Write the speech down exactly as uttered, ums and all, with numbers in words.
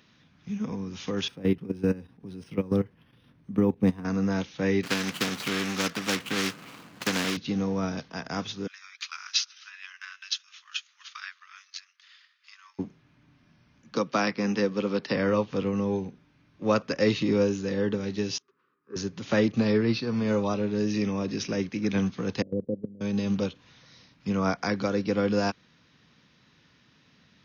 You know, the first fight was a was a thriller. Broke my hand in that fight and came through and got the victory tonight. You know, I, I absolutely outclassed Freddy Hernandez for the first four or five rounds, and you know, got back into a bit of a tear up. I don't know what the issue is there. Do I just is it the fighting Irish in me or what it is? You know, I just like to get in for a tear up every now and then, but you know, I, I got to get out of that.